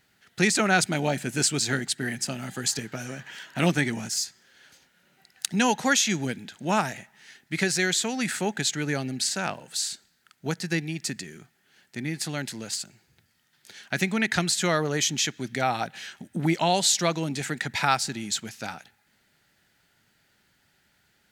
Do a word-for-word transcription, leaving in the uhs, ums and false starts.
Please don't ask my wife if this was her experience on our first date, by the way. I don't think it was. No, of course you wouldn't. Why? Because they were solely focused really on themselves. What did they need to do? They needed to learn to listen. I think when it comes to our relationship with God, we all struggle in different capacities with that.